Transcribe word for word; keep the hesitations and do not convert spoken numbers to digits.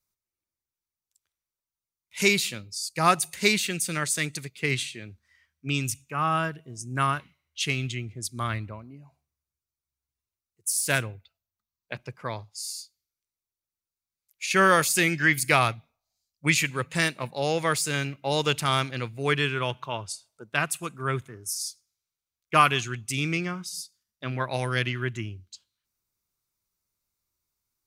Patience, God's patience in our sanctification means God is not changing his mind on you. It's settled at the cross. Sure, our sin grieves God. We should repent of all of our sin all the time and avoid it at all costs. But that's what growth is. God is redeeming us, and we're already redeemed.